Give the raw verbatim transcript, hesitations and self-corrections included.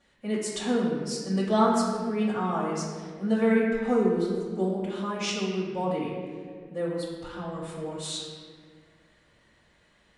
In its tones, in the glance of the green eyes, in the very pose of the gold high-shouldered body, there was power force.